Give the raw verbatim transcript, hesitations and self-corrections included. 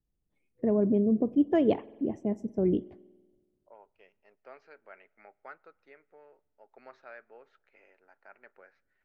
Revolviendo un poquito y ya, ya se hace solito. Ok, entonces, bueno, ¿y como cuánto tiempo o cómo sabes vos que la carne pues